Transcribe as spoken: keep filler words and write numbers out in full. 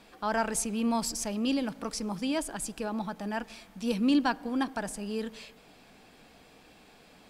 Ahora recibimos seis mil en los próximos días, así que vamos a tener diez mil vacunas para seguir